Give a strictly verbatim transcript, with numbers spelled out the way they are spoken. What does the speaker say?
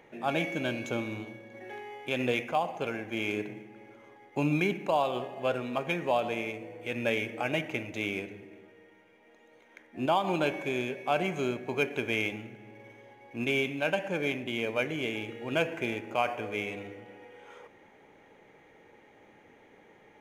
அனைத்து நன்றும் என்னை காத்தருள்வீர். உம் மீட்பால் வரும் மகிழ்வாலே என்னை அணைக்கின்றீர். நான் உனக்கு அறிவு புகட்டுவேன். நீ நடக்க வேண்டிய வழியை உனக்கு காட்டுவேன்.